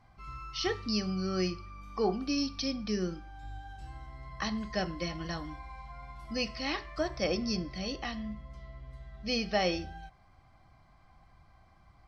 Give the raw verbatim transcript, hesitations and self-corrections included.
Rất nhiều người cũng đi trên đường. Anh cầm đèn lồng, người khác có thể nhìn thấy anh. Vì vậy,